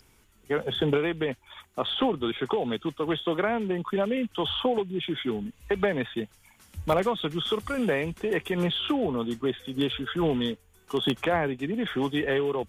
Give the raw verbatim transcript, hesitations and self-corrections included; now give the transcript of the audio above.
Sembrerebbe assurdo, dice come tutto questo grande inquinamento, solo dieci fiumi. Ebbene sì, ma la cosa più sorprendente è che nessuno di questi dieci fiumi così carichi di rifiuti è europeo.